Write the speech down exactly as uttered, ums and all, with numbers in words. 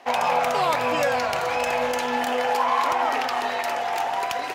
Fuck yeah!